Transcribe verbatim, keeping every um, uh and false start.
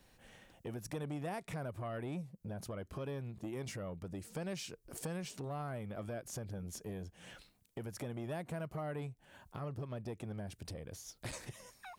If it's going to be that kind of party, and that's what I put in the intro, but the finish finished line of that sentence is, if it's going to be that kind of party, I'm going to put my dick in the mashed potatoes.